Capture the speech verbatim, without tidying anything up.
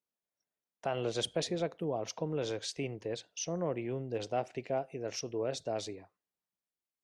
Tant les espècies actuals com les extintes són oriündes d'Àfrica i del sud-oest d'Àsia.